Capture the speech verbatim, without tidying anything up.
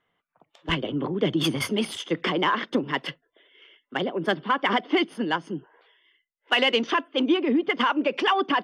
Weil dein Bruder dieses Miststück keine Achtung hat. Weil er unseren Vater hat filzen lassen. Weil er den Schatz, den wir gehütet haben, geklaut hat.